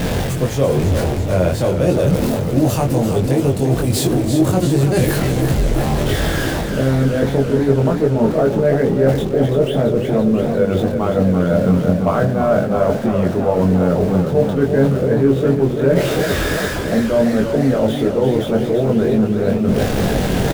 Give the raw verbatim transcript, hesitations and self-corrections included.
persoon uh, zou bellen, hoe gaat dan een teletalk iets, hoe gaat het in zijn werk? Uh, ik zal het proberen zo makkelijk mogelijk uit te leggen. Je hebt op onze website heb je dan uh, zeg maar een, een, een pagina en daarop kun je gewoon uh, op een knop drukken, uh, heel simpel gezegd. En dan uh, kom je als uh, dove slechthorende in een, in een